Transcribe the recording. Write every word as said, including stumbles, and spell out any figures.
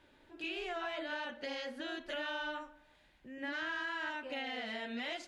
ki oj la te zutra na ke mesh